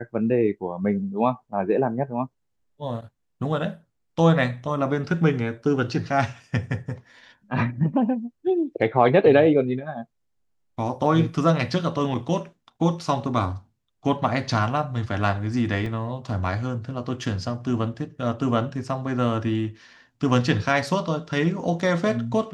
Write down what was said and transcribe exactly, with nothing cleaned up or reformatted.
các vấn đề của mình đúng không, là dễ làm nhất đúng không? Đúng rồi, đúng rồi đấy. Tôi này, tôi là bên thuyết minh này, tư vấn triển khai. Cái khó nhất ở đây còn gì nữa à? Có, tôi thực ra ngày trước là tôi ngồi code code xong tôi bảo code mãi chán lắm, mình phải làm cái gì đấy nó thoải mái hơn, thế là tôi chuyển sang tư vấn thiết ờ, tư vấn thì xong bây giờ thì tư vấn triển khai suốt, tôi thấy ok Ừ. phết, code